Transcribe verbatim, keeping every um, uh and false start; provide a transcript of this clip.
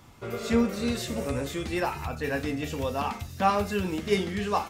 修机师傅可能修机的啊，这台电机是我的。刚刚就是你电鱼是吧？